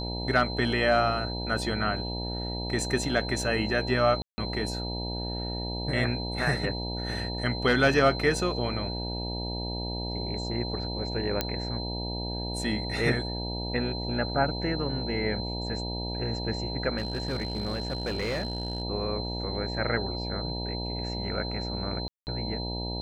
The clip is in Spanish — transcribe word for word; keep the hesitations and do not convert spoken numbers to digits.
gran pelea nacional, que es que si la quesadilla lleva o no queso. En, ¿En Puebla lleva queso o no? Sí, sí, por supuesto lleva queso. Sí. Eh, en, en la parte donde se, específicamente se originó esa pelea, todo, toda esa revolución de que si lleva queso o no la quesadilla,